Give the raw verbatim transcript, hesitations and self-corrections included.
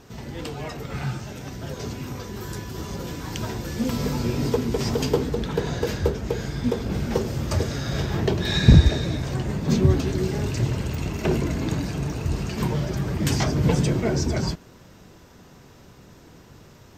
That's too fast.